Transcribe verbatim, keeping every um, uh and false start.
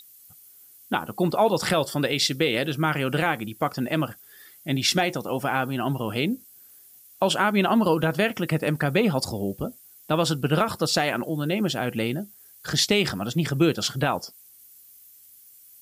Nou, er komt al dat geld van de E C B. Hè? Dus Mario Draghi die pakt een emmer en die smijt dat over A B N AMRO heen. Als A B N AMRO daadwerkelijk het M K B had geholpen, dan was het bedrag dat zij aan ondernemers uitlenen gestegen. Maar dat is niet gebeurd, dat is gedaald.